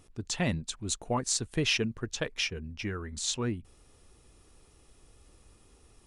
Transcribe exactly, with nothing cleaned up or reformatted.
The tent was quite sufficient protection during sleep.